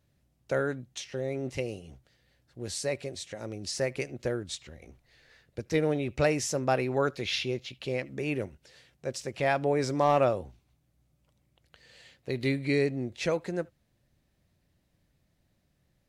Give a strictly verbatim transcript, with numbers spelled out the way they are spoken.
third string team with second string, I mean second and third string. But then when you play somebody worth a shit, you can't beat them. That's the Cowboys' motto. They do good and choking the